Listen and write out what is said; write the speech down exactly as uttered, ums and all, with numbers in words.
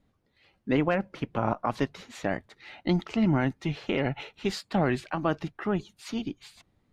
They were people of the desert and clamored to hear his stories about the great cities.